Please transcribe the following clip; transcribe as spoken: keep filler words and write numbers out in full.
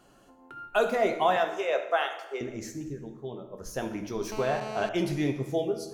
Okay, I am here back in a sneaky little corner of Assembly George Square, uh, interviewing performers